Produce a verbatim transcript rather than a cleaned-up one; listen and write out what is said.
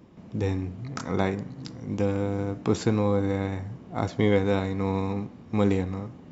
then like the person will ask me whether I know Malay or not